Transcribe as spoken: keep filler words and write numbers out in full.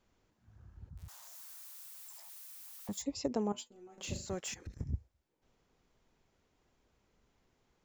включи все домашние матчи сочи